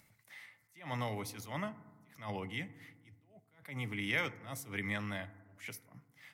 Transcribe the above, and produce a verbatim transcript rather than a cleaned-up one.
Тема нового сезона — технологии и то, как они влияют на современное общество.